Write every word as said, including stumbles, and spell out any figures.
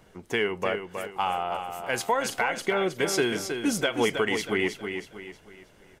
too. But uh, as far as packs goes, this is this is definitely pretty sweet.